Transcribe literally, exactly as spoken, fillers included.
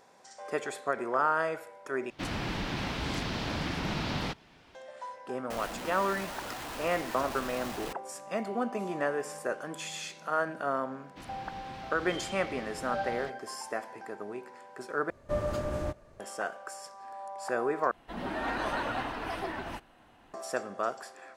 Tetris Party Live, three D Game and Watch Gallery, and Bomberman Blitz. And one thing you notice is that un un um, Urban Champion is not there. This is staff pick of the week because Urban sucks. So we've already seven bucks.